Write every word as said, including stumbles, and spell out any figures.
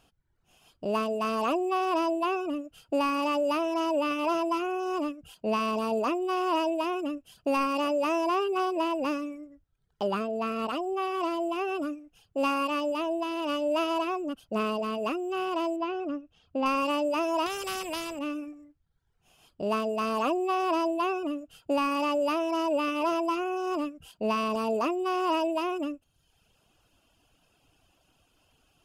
La la la la la la la la la la la la la la la la la la la la la la la la la la la la la la la la la la la la la la la la la la la la la